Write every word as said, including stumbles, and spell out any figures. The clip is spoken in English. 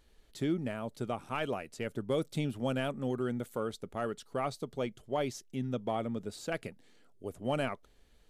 Two, now to the highlights. After both teams won out in order in the first, the Pirates crossed the plate twice in the bottom of the second. With one out,